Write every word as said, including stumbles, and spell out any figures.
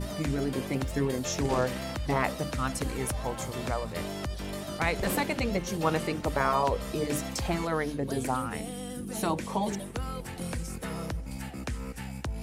you really to think through and ensure that the content is culturally relevant, right? The second thing that you want to think about is tailoring the design. So culture